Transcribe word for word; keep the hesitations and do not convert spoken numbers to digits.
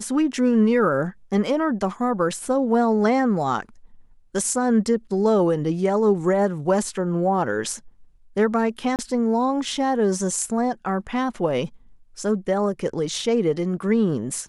As we drew nearer and entered the harbor so well landlocked, the sun dipped low into yellow-red western waters, thereby casting long shadows aslant our pathway, so delicately shaded in greens.